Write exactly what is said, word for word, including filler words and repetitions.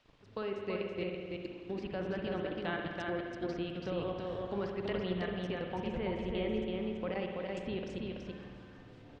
Pues de, de, de músicas latinoamericanas, pues, sí, todo, cómo es que terminan siendo como que se deciden por ahí, por ahí, sí, sí, sí.